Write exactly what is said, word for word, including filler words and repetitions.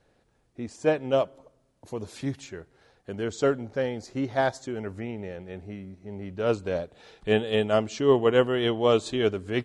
He's setting up for the future. And there's certain things he has to intervene in, and he and he does that. And and I'm sure whatever it was here, the